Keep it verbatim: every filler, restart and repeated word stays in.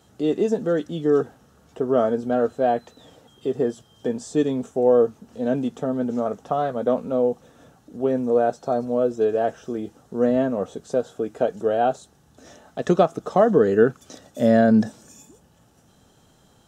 it isn't very eager to run. As a matter of fact, it has been sitting for an undetermined amount of time. I don't know when the last time was that it actually ran or successfully cut grass. I took off the carburetor, and